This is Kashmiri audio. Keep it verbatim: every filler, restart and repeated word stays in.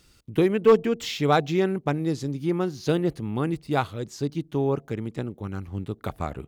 دوٚیمہِ دۄہ دِیُت شیواجیَن پننہِ زندگی منٛز زٲنِتھ مٲنِتھ یا حٲدثٲتی طور کٔرمٕتین گۄناہن ہُنٛد کفارٕ۔